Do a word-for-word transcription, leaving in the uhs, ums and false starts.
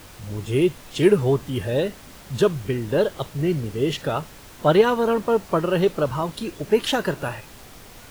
मुझे चिढ़ होती है जब बिल्डर अपने निवेश का पर्यावरण पर पड़ रहे प्रभाव की उपेक्षा करता है।